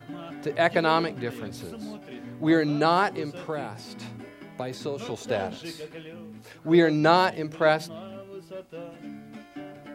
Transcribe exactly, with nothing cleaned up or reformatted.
to economic differences. We are not impressed by social status. We are not impressed